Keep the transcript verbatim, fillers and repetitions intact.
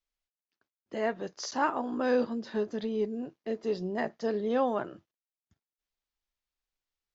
Dêr wurdt sa onmeugend hurd riden, it is net te leauwen.